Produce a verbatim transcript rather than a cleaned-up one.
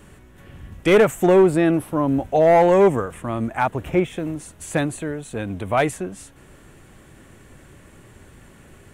Data flows in from all over, from applications, sensors, and devices.